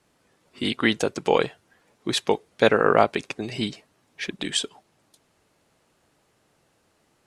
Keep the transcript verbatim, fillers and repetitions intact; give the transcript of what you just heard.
He agreed that the boy, who spoke better Arabic than he, should do so.